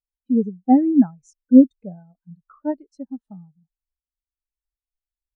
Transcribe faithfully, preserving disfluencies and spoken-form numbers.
She is a very nice, good girl and a credit to her father.